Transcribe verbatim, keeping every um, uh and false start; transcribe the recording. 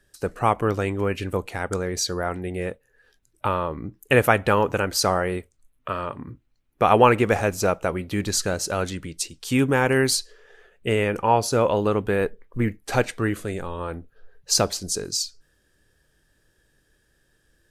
the proper language and vocabulary surrounding it. Um, and if I don't, then I'm sorry. Um, but I want to give a heads up that we do discuss L G B T Q matters, and also a little bit, we touch briefly on substances.